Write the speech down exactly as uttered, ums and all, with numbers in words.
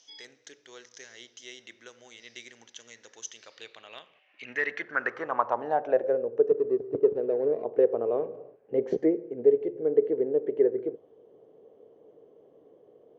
Tenth twelfth ITI diploma any degree முடிச்சவங்க இந்த போஸ்டிங்க்கு apply பண்ணலாம். இந்த ரெக்ரூட்மெண்ட்டுக்கு நம்ம தமிழ்நாட்டில் இருக்கிற முப்பத்தெட்டு டிஸ்ட்ரிக்டை சேர்ந்தவங்களும் அப்ளை பண்ணலாம். நெக்ஸ்ட்டு இந்த ரெக்ரூட்மெண்ட்டுக்கு விண்ணப்பிக்கிறதுக்கு